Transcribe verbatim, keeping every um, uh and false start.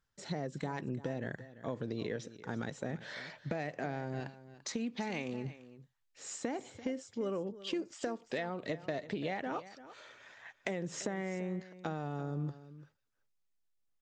has gotten better over the years, I might say. But uh, T-Pain set his little cute self down at that piano and sang um,